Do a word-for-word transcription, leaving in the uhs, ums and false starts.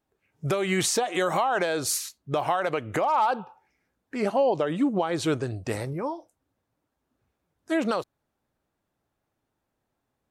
Though you set your heart as the heart of a god, behold, are you wiser than Daniel? There's no